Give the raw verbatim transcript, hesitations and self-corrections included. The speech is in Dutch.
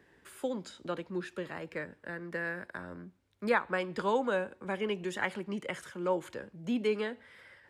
vond dat ik moest bereiken. En de, um, ja, mijn dromen waarin ik dus eigenlijk niet echt geloofde. Die dingen